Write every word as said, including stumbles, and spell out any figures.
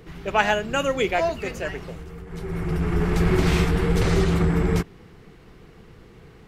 If I had another week, I oh, could fix everything.